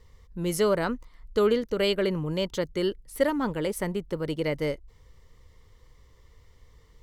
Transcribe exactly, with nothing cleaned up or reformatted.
மிசோரம் தொழில்துறைகளின் முன்னேற்றத்தில் சிரமங்களை சந்தித்து வருகிறது.